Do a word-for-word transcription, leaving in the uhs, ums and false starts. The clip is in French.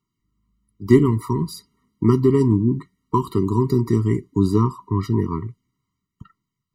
Dès l'enfance, Madeleine Woog porte un grand intérêt aux arts en général.